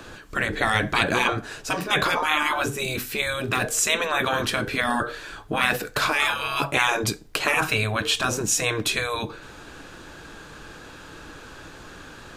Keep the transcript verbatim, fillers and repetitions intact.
pretty apparent. But um, something that caught my eye was the feud that's seemingly going to appear with Kyle and Kathy, which doesn't seem to